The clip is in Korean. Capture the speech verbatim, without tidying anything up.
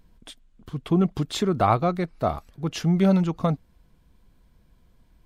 돈을 부치러 나가겠다고 준비하는 조건